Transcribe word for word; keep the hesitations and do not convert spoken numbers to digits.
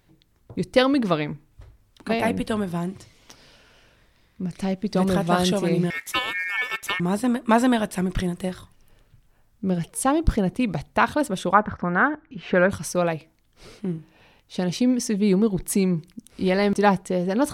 יותר מגברים. מתי פתאום הבנת? מתי פתאום הבנתי? מה זה מרצה מבחינתך? מרצה מבחינתי, בתכלס, בשורה התחתונה, היא שלא יחסו עליי. שאנשים סביבי יהיו מרוצים, יהיה להם, תדעת, אני לא צריכה